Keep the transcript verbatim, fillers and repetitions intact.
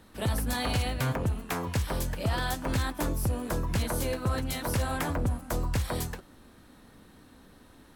Красное вино, я одна танцую, мне сегодня все равно.